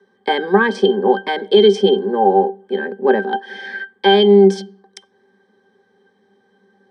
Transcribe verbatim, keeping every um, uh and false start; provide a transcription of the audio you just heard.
am writing or am editing or, you know, whatever. And